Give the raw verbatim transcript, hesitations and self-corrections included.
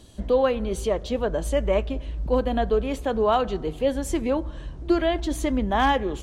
A iniciativa da SEDEC, Coordenadoria Estadual de Defesa Civil, durante seminários